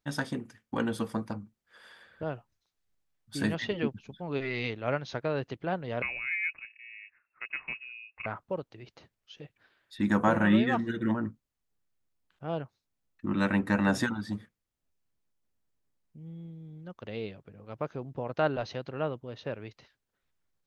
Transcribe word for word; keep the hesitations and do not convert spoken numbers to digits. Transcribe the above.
esa gente. Bueno, esos fantasmas. Claro. No Y sé, no sé, yo supongo que lo habrán sacado de este plano y habrá transporte, ¿viste? No sé. sí, capaz Pero por lo reír demás, en el otro humano. claro. Tipo la Y reencarnación, así. mm, no creo, pero capaz que un portal hacia otro lado puede ser, ¿viste?